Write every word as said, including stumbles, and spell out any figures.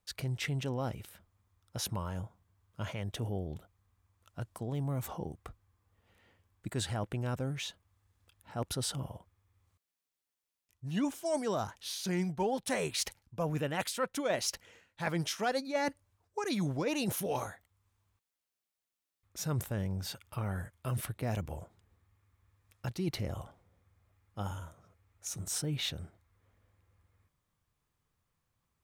can change a life. A smile, a hand to hold, a glimmer of hope. Because helping others helps us all. New formula, same bold taste, but with an extra twist. Haven't tried it yet? What are you waiting for? Some things are unforgettable. A detail, a sensation.